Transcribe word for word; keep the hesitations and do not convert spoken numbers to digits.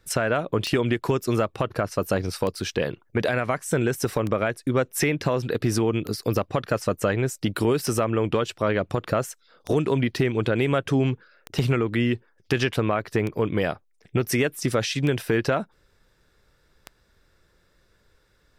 Insider und hier, um dir kurz unser Podcast-Verzeichnis vorzustellen. Mit einer wachsenden Liste von bereits über zehntausend Episoden ist unser Podcast-Verzeichnis die größte Sammlung deutschsprachiger Podcasts rund um die Themen Unternehmertum, Technologie, Digital Marketing und mehr. Nutze jetzt die verschiedenen Filter